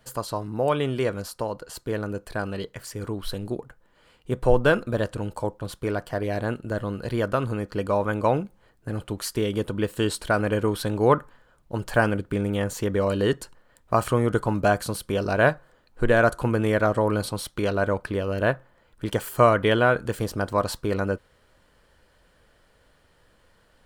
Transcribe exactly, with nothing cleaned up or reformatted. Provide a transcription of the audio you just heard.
gästas av Malin Levenstad, spelande tränare i F C Rosengård. I podden berättar hon kort om spelarkarriären där hon redan hunnit lägga av en gång, när hon tog steget och blev fystränare i Rosengård, om tränarutbildningen C B A Elite, varför hon gjorde comeback som spelare, hur det är att kombinera rollen som spelare och ledare, vilka fördelar det finns med att vara spelande.